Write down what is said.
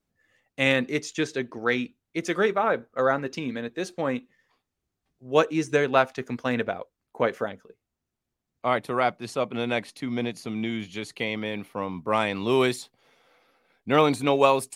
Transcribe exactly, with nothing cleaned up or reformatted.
And it's just a great, it's a great vibe around the team. And at this point, what is there left to complain about, quite frankly? All right, to wrap this up in the next two minutes, some news just came in from Brian Lewis. Nerlens Noel's